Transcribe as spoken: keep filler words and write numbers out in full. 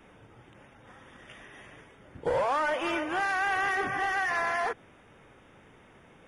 وإذا